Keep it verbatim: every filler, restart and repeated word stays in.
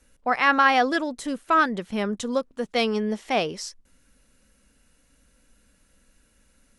Or am I a little too fond of him to look the thing in the face?